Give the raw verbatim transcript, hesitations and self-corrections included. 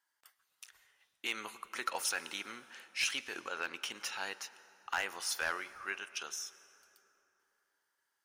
Im Rückblick auf sein Leben schrieb er über seine Kindheit: "I was very religious.